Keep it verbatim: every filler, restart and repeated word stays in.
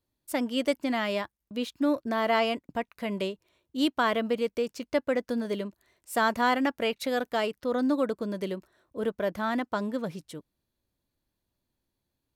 സംഗീതജ്ഞനായ വിഷ്ണു നാരായൺ ഭട്ഖണ്ഡേ ഈ പാരമ്പര്യത്തെ ചിട്ടപ്പെടുത്തുന്നതിലും സാധാരണ പ്രേക്ഷകർക്കായി തുറന്നുകൊടുക്കുന്നതിലും ഒരു പ്രധാന പങ്ക് വഹിച്ചു.